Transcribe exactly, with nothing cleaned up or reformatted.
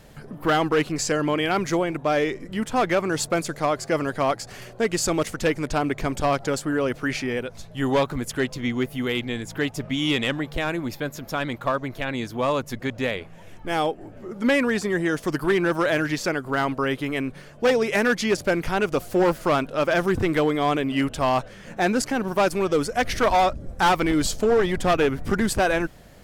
groundbreaking ceremony, and I'm joined by Utah Governor Spencer Cox. Governor Cox, thank you so much for taking the time to come talk to us. We really appreciate it. You're welcome. It's great to be with you, Aiden, and it's great to be in Emory County. We spent some time in Carbon County as well. It's a good day. Now, the main reason you're here is for the Green River Energy Center groundbreaking, and lately energy has been kind of the forefront of everything going on in Utah, and this kind of provides one of those extra avenues for Utah to produce that energy